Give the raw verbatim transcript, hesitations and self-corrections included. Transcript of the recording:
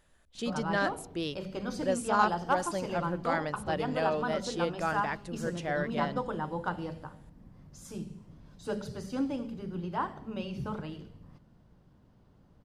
She did not speak, but a soft rustling of her garments let him know that she had gone back to her chair again. Sí, su expresión de incredulidad me hizo reír.